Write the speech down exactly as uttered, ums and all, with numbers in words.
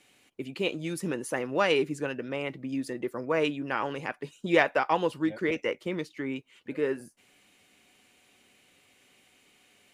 if you can't use him in the same way, if he's going to demand to be used in a different way, you not only have to, you have to almost recreate yeah. that chemistry because